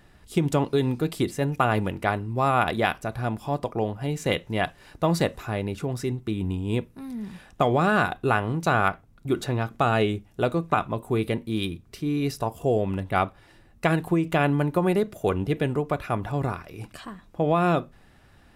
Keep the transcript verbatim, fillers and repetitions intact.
คิมจองอึนก็ขีดเส้นตายเหมือนกันว่าอยากจะทำข้อตกลงให้เสร็จเนี่ยต้องเสร็จภายในช่วงสิ้นปีนี้แต่ว่าหลังจากหยุดชะงักไปแล้วก็กลับมาคุยกันอีกที่สต็อกโฮล์มนะครับการคุยกันมันก็ไม่ได้ผลที่เป็นรูปธรรมเท่าไหร่เพราะว่า